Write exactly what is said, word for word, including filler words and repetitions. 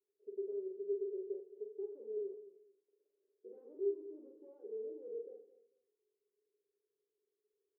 C'était pas un épisode de podcast. Pourquoi quand même? Et bien regarde autour de toi le nombre de personnes